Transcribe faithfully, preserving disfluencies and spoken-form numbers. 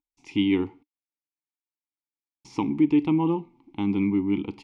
here zombie data model, and then we will